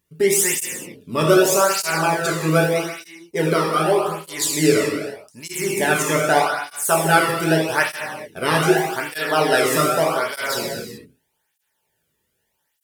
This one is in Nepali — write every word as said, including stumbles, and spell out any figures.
बेसिक मदरसा शामा चक्रवर्ती एउटा अनौठो केस लिएर निजी जाँचकर्ता सम्राट तिलक भाट राजीव खण्डेलवाललाई सम्पर्क गर्छन्।